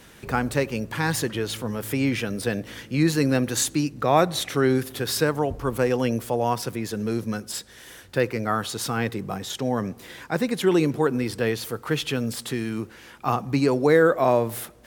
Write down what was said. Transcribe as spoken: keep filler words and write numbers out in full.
I'm taking passages from Ephesians and using them to speak God's truth to several prevailing philosophies and movements taking our society by storm. I think it's really important these days for Christians to uh, be aware of